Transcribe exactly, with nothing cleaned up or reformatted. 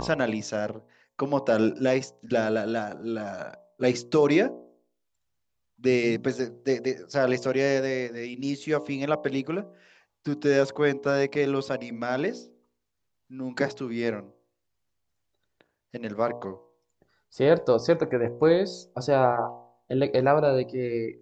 a analizar como tal la, his- la, la, la, la, la historia de, pues de, de- de- o sea, la historia de, de- de inicio a fin en la película, tú te das cuenta de que los animales nunca estuvieron en el barco. Cierto, cierto que después, o sea, él, él habla de que